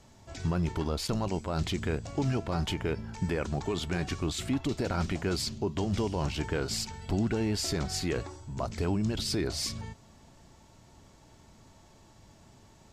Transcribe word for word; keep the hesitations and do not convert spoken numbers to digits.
Manipulação alopática, homeopática, dermocosméticos, fitoterápicas, odontológicas. Pura essência. Batel e Mercês.